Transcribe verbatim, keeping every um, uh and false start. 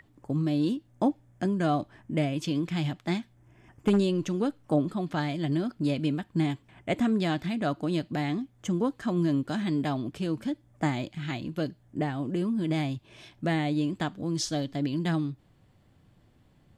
của Mỹ, Úc, Ấn Độ để triển khai hợp tác. Tuy nhiên, Trung Quốc cũng không phải là nước dễ bị bắt nạt. Để thăm dò thái độ của Nhật Bản, Trung Quốc không ngừng có hành động khiêu khích tại hải vực đảo Điếu Ngư Đài và diễn tập quân sự tại Biển Đông.